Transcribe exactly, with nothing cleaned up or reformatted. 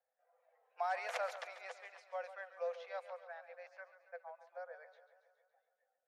Marius has previously disqualified Blochia for Fanny Racer in the councillor election.